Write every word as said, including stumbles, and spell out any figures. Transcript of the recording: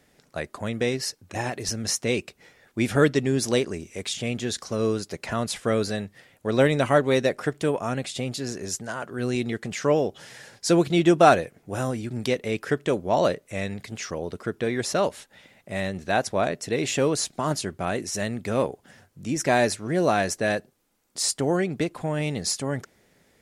like Coinbase, that is a mistake. We've heard the news lately. Exchanges closed, accounts frozen. We're learning the hard way that crypto on exchanges is not really in your control. So what can you do about it? Well, you can get a crypto wallet and control the crypto yourself. And that's why today's show is sponsored by ZenGo. These guys realize that storing Bitcoin and storing